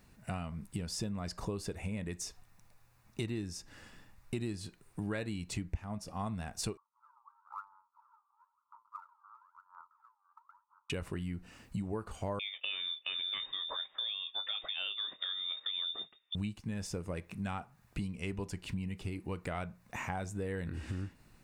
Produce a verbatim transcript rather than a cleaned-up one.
um, you know, sin lies close at hand. It's, it is, it is ready to pounce on that. So, Jeff, where you, you work hard, weakness of like not being able to communicate what God has there. And, mm-hmm.